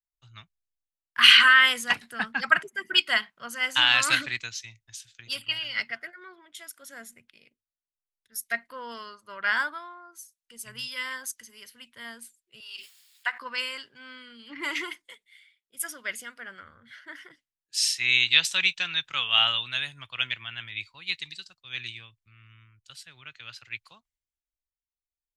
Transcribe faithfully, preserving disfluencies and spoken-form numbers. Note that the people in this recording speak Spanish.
¿no? Ajá, exacto. Y aparte está frita, o sea, eso Ah, no. está frito, sí, está Y frito, es que claro. acá tenemos muchas cosas de que, pues, tacos dorados, Ujú. quesadillas, quesadillas fritas y Taco Bell, mm, hizo su versión, pero no. Sí, yo hasta ahorita no he probado. Una vez me acuerdo mi hermana me dijo: "Oye, te invito a Taco Bell", y yo: "Mm, ¿estás segura que va a ser rico?".